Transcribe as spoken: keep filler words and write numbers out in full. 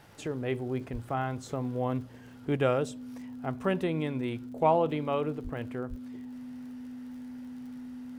Maybe we can find someone who does. I'm printing in the quality mode of the printer.